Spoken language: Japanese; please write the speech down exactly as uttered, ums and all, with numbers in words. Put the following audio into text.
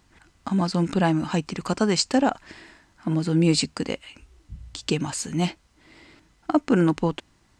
Amazon プライム入ってる方でしたら Amazon Music で聴けますね。Apple のポート